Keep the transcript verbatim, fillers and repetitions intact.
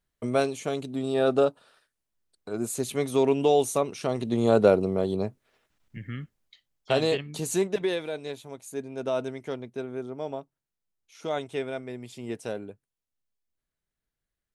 Ben şu anki dünyada e, seçmek zorunda olsam şu anki dünya derdim ya yine. Hı hı. Yani Hani benim kesinlikle bir evrende yaşamak istediğinde daha deminki örnekleri veririm ama şu anki evren benim için yeterli.